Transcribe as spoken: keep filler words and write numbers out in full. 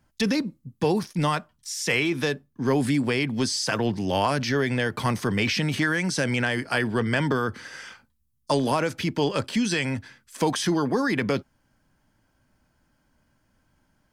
Did they both not say that Roe v. Wade was settled law during their confirmation hearings? I mean, I, I remember a lot of people accusing folks who were worried about